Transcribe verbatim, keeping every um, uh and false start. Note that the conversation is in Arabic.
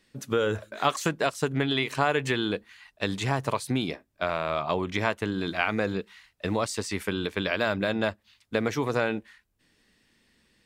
أقصد أقصد من اللي خارج الجهات الرسمية أو الجهات العمل المؤسسي في في الإعلام، لأنه لما أشوف مثلا